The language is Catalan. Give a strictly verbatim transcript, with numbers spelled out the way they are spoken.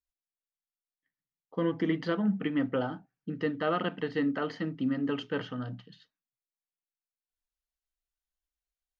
Quan utilitzava un primer pla, intentava representar el sentiment dels personatges.